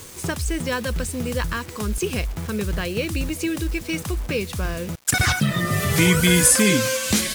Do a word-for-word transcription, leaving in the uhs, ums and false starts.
सबसे ज्यादा पसंदीदा ऐप कौन सी है, हमें बताइए बीबीसी उर्दू के फेसबुक पेज पर। बीबीसी